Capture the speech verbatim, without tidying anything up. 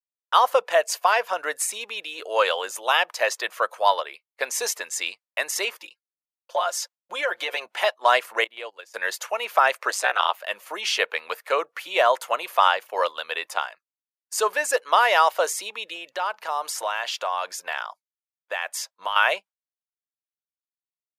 AlphaPet's five hundred C B D oil is lab-tested for quality, consistency, and safety. Plus, we are giving Pet Life Radio listeners twenty-five percent off and free shipping with code P L twenty-five for a limited time. So visit my alpha c b d dot com slash dogs now. That's my